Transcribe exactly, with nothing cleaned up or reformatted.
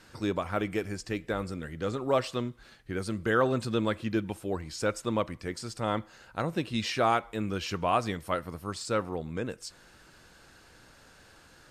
about how to get his takedowns in there. He doesn't rush them. He doesn't barrel into them like he did before. He sets them up. He takes his time. I don't think he shot in the Shahbazyan fight for the first several minutes.